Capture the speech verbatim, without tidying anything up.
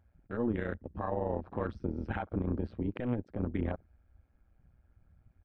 earlier, the Powerball, of course, is happening this weekend. It's going to be happening